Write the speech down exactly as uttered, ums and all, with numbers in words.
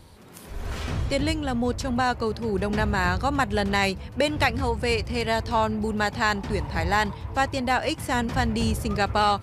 Tiến Linh là một trong ba cầu thủ Đông Nam Á góp mặt lần này, bên cạnh hậu vệ Therathon Bumathan tuyển Thái Lan và tiền đạo Iksan Fandi Singapore.